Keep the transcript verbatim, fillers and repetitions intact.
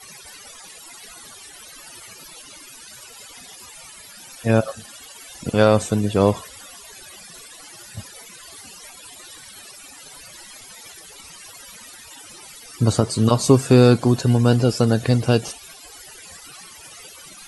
Ja, ja, finde ich auch. Was hast du noch so für gute Momente aus deiner Kindheit?